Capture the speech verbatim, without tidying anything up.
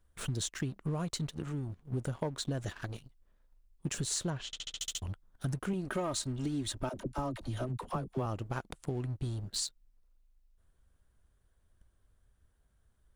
from the street right into the room with the hog's leather hanging, which was slashed on, and the green grass and leaves about the balcony hung quite wild about the falling beams.